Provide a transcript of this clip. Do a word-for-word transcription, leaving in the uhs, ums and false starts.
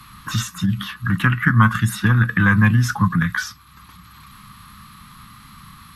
statistique, le calcul matriciel et l'analyse complexe.